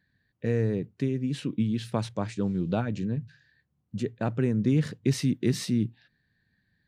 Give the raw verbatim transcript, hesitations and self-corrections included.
é, ter isso, e isso faz parte da humildade, né? De aprender esse, esse,